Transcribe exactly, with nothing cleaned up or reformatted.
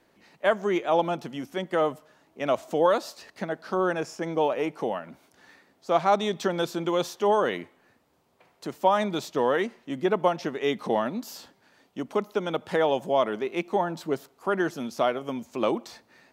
Every element, if you think of in a forest, can occur in a single acorn. So how do you turn this into a story? To find the story, you get a bunch of acorns, you put them in a pail of water. The acorns with critters inside of them float.